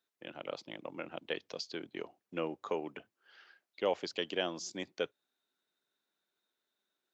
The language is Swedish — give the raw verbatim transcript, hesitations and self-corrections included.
i den här lösningen då, med den här Data Studio No Code. Grafiska gränssnittet